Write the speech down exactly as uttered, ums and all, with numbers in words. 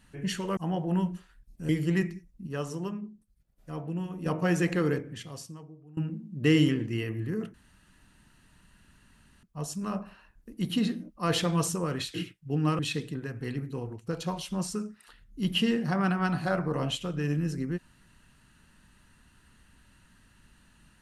üretmiş olabilir ama bunu ilgili yazılım ya bunu yapay zeka üretmiş. Aslında bu bunun değil diyebiliyor. Aslında iki aşaması var işte. Bunlar bir şekilde belli bir doğrultuda çalışması. İki, hemen hemen her branşta dediğiniz gibi